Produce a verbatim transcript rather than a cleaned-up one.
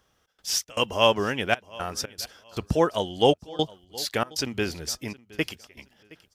StubHub or any of that nonsense. Support a local Wisconsin business in Ticket King.